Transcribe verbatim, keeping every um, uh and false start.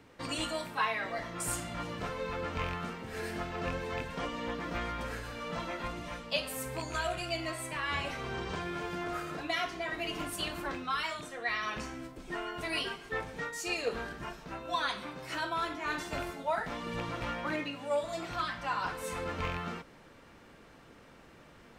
Legal fireworks. Exploding in the sky. Imagine everybody can see you for miles around. Three, two, one. Come on down to the floor. We're gonna be rolling hot dogs.